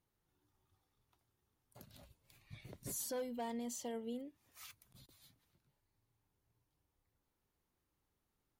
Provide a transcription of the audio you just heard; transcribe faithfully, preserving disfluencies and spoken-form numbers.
Soy Vane Servin.